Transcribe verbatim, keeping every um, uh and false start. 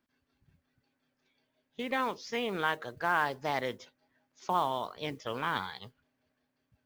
He don't seem like a guy that'd fall into line.